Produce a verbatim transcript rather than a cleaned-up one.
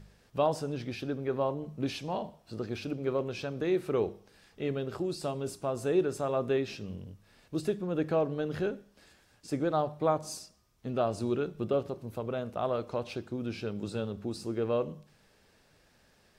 Was ist nicht geschrieben geworden? Lishma. Es ist doch geschrieben geworden, Hashem der Frau. Im Menchusam ist Paseres Aladation. Wo steht man mit der Kar Menche? Sie gewinnen auf Platz in der Asure, wo dort hat man verbrennt alle Kotsche Kudische, wo sie einen Pustel geworden.